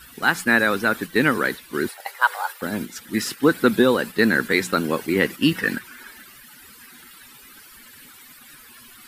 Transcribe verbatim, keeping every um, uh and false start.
Last night I was out to dinner, writes Bruce, with a couple of friends. We split the bill at dinner based on what we had eaten.